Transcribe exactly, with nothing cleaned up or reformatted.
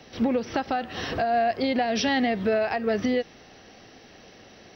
السفر إلى جانب الوزير